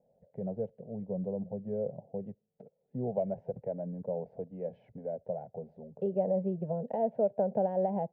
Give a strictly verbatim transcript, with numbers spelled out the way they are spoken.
Én azért úgy gondolom, hogy, hogy itt jóval messzebb kell mennünk ahhoz, hogy ilyesmivel találkozzunk. Igen, ez így van. Elszórtan talán lehet